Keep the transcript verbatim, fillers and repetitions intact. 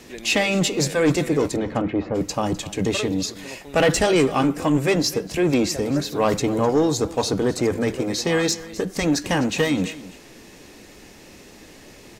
Change is very difficult in a country so tied to traditions, but I tell you, I'm convinced that through these things, writing novels, the possibility of making a series, that things can change.